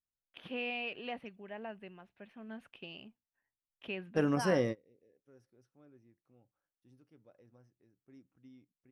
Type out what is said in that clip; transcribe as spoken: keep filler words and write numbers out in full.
que le asegura a las demás personas que, que es Pero no verdad. sé, eh, pero es, es como decir, como, yo siento que va- es más, es pri- pri-